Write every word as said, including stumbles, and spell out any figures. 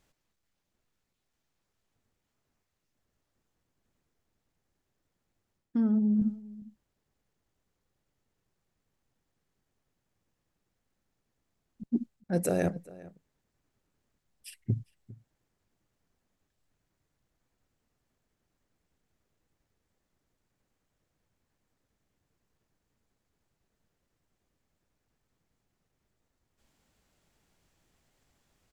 음, 맞아요. 맞아요.